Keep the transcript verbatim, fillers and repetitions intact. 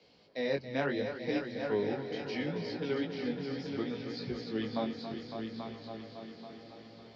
Add Marianne Faithfull to June's Hillary Clinton's Women's History Month.